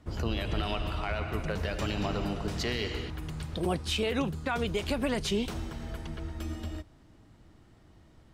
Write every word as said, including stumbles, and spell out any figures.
তুমি এখন আমার খারাপ রূপটা দেখোনি মাধব মুখুজ্জে? তোমার যে রূপটা আমি দেখে ফেলেছি